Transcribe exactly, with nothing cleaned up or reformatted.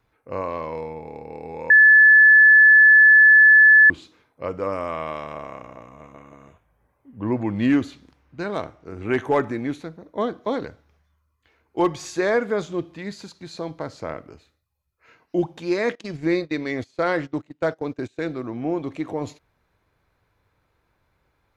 uh, a da Globo News, sei lá, Record News, olha, olha, observe as notícias que são passadas. O que é que vem de mensagem do que está acontecendo no mundo que constrói